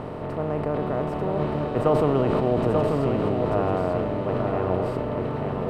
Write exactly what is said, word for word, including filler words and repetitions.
when they go to grad school. It's also really cool to, it's also really cool to uh, see like panels.